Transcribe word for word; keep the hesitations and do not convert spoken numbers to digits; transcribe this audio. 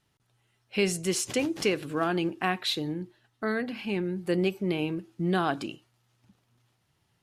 His distinctive running action earned him the nickname "Noddy".